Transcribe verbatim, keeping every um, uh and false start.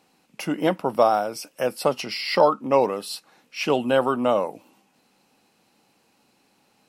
to improvise at such a short notice she'll never know.